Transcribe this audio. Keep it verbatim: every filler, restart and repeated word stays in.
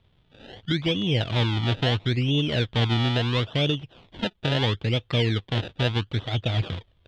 لجميع المسافرين القادمين من الخارج حتى لا يتلقوا لقاح كوفيد تسعة عشر.